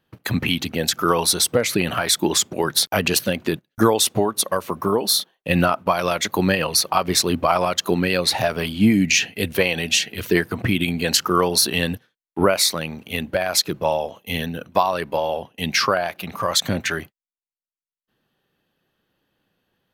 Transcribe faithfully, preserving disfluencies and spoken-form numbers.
compete against girls, especially in high school sports. I just think that girls' sports are for girls and not biological males. Obviously, biological males have a huge advantage if they're competing against girls in wrestling, in basketball, in volleyball, in track, in cross country.